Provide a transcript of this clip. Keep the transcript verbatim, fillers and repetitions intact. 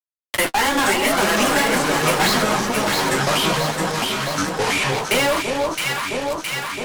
preparan a veneno da vida. Que pasa? Que pasa? Eu